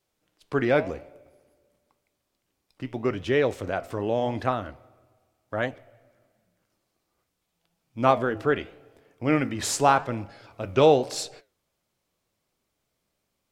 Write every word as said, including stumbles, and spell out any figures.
It's pretty ugly. People go to jail for that for a long time, right? Not very pretty. We don't want to be slapping adults